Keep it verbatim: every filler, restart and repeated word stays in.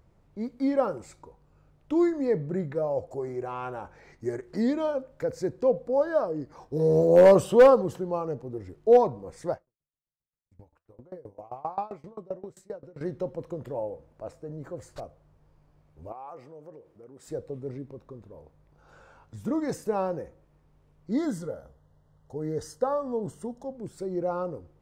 i iransko. Tu im je briga oko Irana, jer Iran, kad se to pojavi, o, sve muslimane podrži. Odmah, sve. Zbog toga je važno da Rusija drži to pod kontrolom. Pa ste njihov stav. Važno vrlo da Rusija to drži pod kontrolom. S druge strane, Izrael, koji je stalno u sukobu sa Iranom,